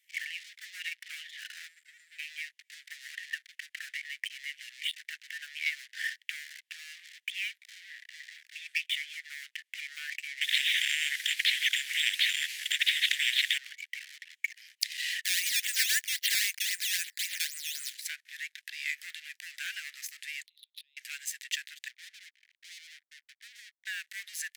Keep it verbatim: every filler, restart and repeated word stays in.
Poduzet